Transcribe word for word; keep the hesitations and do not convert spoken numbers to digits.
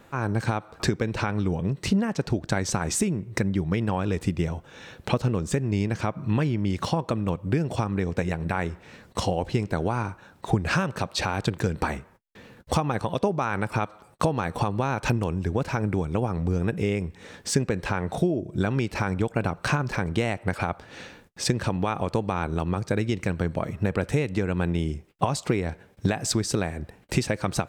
อ่านนะครับถือเป็นทางหลวงที่น่าจะถูกใจสายซิ่งกันอยู่ไม่น้อยเลยทีเดียวเพราะถนนเส้นนี้นะครับไม่มีข้อกำหนดเรื่องความเร็วแต่อย่างใดขอเพียงแต่ว่าคุณห้ามขับช้าจนเกินไปความหมายของออโตบานนะครับก็หมายความว่าถนนหรือว่าทางด่วนระหว่างเมืองนั่นเองซึ่งเป็นทางคู่แล้วมีทางยกระดับข้ามทางแยกนะครับซึ่งคำว่าออโตบานเรามักจะได้ยินกันบ่อยๆในประเทศเยอรมนีออสเตรียและสวิตเซอร์แลนด์ที่ใช้คำศัพ